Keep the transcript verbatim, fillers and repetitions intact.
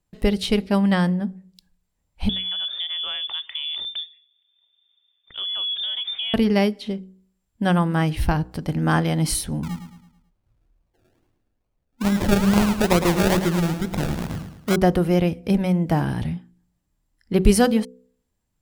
per circa un anno e fuori legge non ho mai fatto del male a nessuno. Un tormento da dover dimenticare o da dover emendare. L'episodio